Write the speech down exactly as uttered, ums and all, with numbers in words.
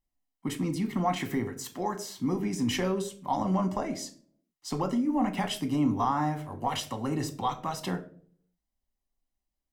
which means you can watch your favorite sports, movies, and shows all in one place. So whether you want to catch the game live or watch the latest blockbuster,